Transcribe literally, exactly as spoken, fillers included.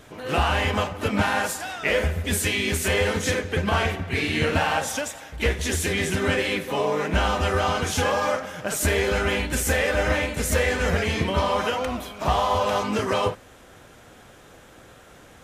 Climb up the mast. If you see a sailing ship, it might be your last. Just get your civvies ready for another on ashore. A sailor ain't a sailor, ain't a sailor anymore. Don't haul on the rope.